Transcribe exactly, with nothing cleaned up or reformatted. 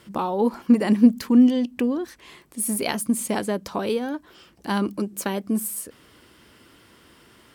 Bau mit einem Tunnel durch. Das ist erstens sehr, sehr teuer ähm, und zweitens